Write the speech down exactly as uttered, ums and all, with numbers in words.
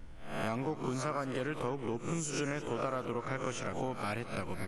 양국 군사관계를 더욱 높은 수준에 도달하도록 할 것이라고 말했다고